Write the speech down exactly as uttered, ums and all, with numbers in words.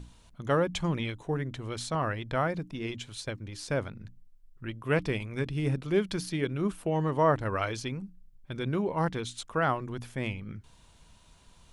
Margaritone, according to Vasari, died at the age of seventy-seven, regretting that he had lived to see a new form of art arising and the new artists crowned with fame.